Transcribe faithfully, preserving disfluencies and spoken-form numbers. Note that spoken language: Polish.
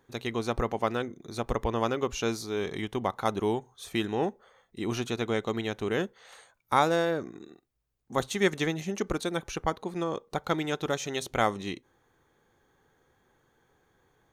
takiego zaproponowanego, zaproponowanego przez YouTube'a kadru z filmu i użycie tego jako miniatury, ale właściwie w dziewięćdziesiąt procent przypadków no, taka miniatura się nie sprawdzi.